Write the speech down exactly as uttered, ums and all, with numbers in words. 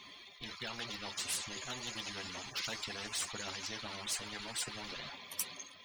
Il permet d'identifier individuellement chaque élève scolarisé dans l'enseignement secondaire.